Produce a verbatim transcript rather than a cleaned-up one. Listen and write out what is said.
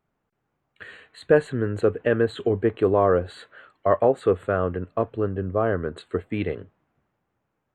Specimens of Emys orbicularis are also found in upland environments for feeding.